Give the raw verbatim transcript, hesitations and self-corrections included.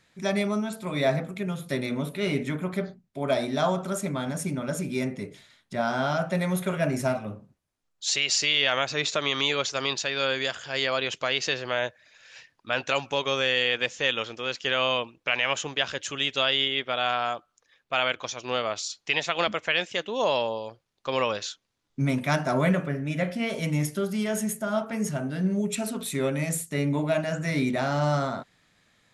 Planeemos nuestro viaje porque nos tenemos que ir. Yo creo que por ahí la otra semana, si no la siguiente. Ya tenemos que organizarlo. Sí, sí, además he visto a mi amigo, ese también se ha ido de viaje ahí a varios países y me ha, me ha entrado un poco de, de celos, entonces quiero, planeamos un viaje chulito ahí para, para ver cosas nuevas. ¿Tienes alguna preferencia tú o cómo lo ves? Me encanta. Bueno, pues mira que en estos días he estado pensando en muchas opciones. Tengo ganas de ir a